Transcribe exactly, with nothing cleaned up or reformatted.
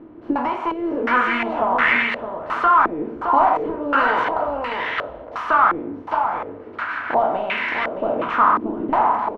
Now this is review time. So, what? So, so, let me, let me try and find out.